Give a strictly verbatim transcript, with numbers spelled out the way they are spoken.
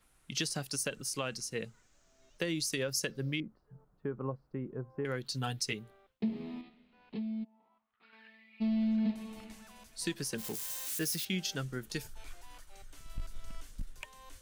You just have to set the sliders here. There you see I've set the mute to a velocity of zero to nineteen. Super simple. There's a huge number of different